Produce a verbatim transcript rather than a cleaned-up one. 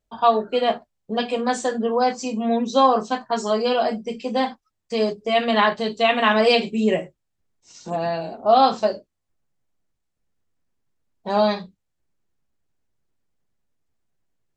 وكده. لكن مثلا دلوقتي بمنظار فتحة صغيرة قد كده ت- تعمل ع- ت- تعمل عملية كبيرة. ف اه ف اه